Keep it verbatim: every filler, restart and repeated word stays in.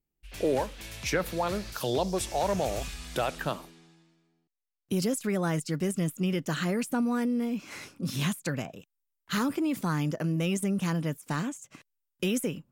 or Jeff Weiler Columbus Auto Mall dot com. You just realized your business needed to hire someone yesterday. How can you find amazing candidates fast? Easy.